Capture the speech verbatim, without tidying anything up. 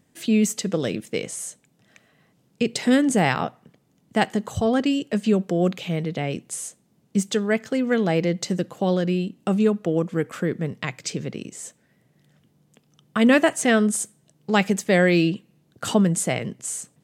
refuse to believe this. It turns out that the quality of your board candidates is directly related to the quality of your board recruitment activities. I know that sounds like it's very common sense,